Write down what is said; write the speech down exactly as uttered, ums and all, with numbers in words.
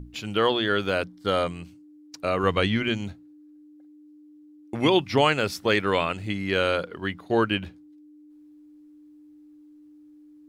mentioned earlier that um, uh, Rabbi Yudin will join us later on. He uh, recorded